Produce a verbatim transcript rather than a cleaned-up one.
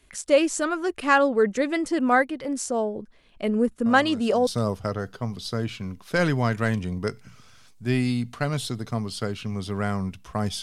Next day, some of the cattle were driven to market and sold, and with the money, the old himself had a conversation, fairly wide-ranging, but the premise of the conversation was around pricing.